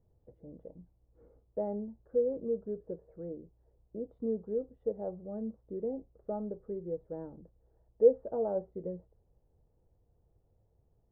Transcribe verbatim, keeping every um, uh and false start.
changing. Then create new groups of three. Each new group should have one student from the previous round. This allows students